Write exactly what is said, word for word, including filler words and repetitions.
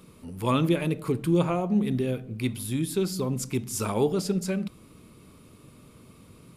Wollen wir eine Kultur haben, in der gibt Süßes, sonst gibt Saures im Zentrum?